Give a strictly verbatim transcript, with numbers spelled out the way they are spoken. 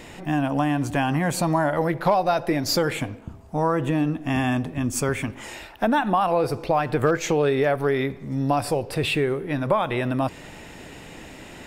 and it lands down here somewhere. And we call that the insertion, origin and insertion. And that model is applied to virtually every muscle tissue in the body. In the muscle